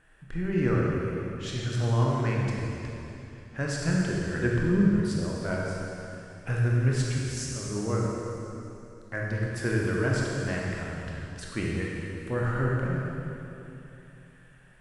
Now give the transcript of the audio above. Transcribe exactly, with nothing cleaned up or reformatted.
Periodically, she has long maintained, has tempted her to plume herself as, as the mistress of the world, and to consider the rest of mankind as created for her benefit.